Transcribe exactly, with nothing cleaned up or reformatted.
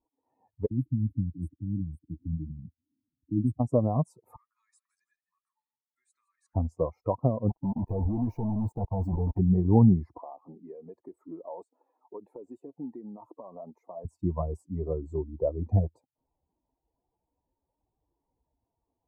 Welchen Tag ist Anlass gefunden? Bundeskanzler Merz, Kanzler Stocker und die italienische Ministerpräsidentin Meloni sprachen ihr Mitgefühl aus und versicherten dem Nachbarland Schweiz jeweils ihre Solidarität.